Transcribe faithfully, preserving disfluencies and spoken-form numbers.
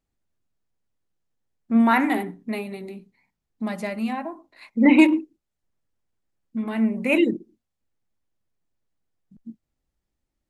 मन? नहीं नहीं नहीं, मजा नहीं आ रहा। नहीं। मन, दिल।